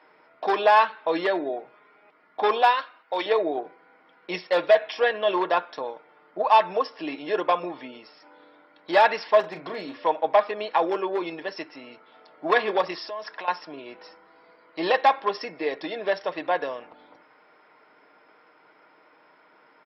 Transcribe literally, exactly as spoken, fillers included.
Kola Oyewo. Kola Oyewo is a veteran Nollywood actor who acted mostly in Yoruba movies. He had his first degree from Obafemi Awolowo University, where he was his son's classmate. He later proceeded to University of Ibadan